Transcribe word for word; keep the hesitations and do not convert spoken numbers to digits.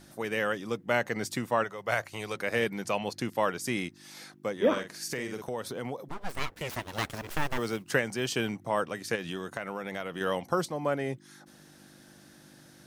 halfway there, you look back and it's too far to go back, and you look ahead and it's almost too far to see. But you're yeah. like, stay the course. And what, what was that piece of it like? I'm sure there was a transition part, like you said, you were kind of running out of your own personal money.